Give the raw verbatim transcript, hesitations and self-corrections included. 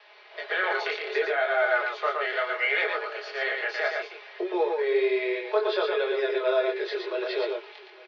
Esperemos que sí, sí, sea la suerte de lo que queremos, que sea, que sea así. Hugo, eh, ¿cuántos años la avenida Rivadavia está en circunvalación?